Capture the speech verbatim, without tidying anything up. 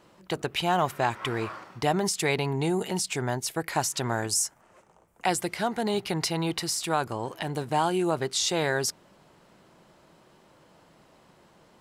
at the piano factory, demonstrating new instruments for customers. As the company continued to struggle and the value of its shares